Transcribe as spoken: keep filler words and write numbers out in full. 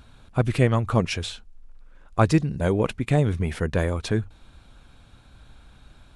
I became unconscious. I didn't know what became of me for a day or two.